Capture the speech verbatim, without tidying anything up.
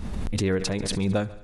It irritates me though.